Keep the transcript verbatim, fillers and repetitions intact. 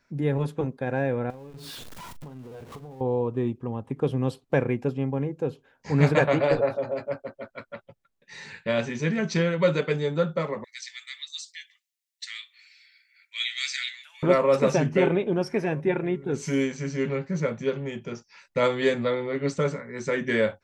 viejos con cara de bravos, mandar como de diplomáticos unos perritos bien bonitos, unos gatitos. Así sería chévere, pues dependiendo del perro, porque si mandamos dos pitbull, chao, o algo así, algo, una Unos raza que así, sean pero tierni- unos que sean tiernitos. sí, sí, sí, unos que sean tiernitos. También, también me gusta esa, esa idea.